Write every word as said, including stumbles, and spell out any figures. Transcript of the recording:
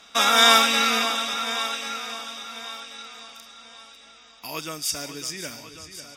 آجان سر به زیرم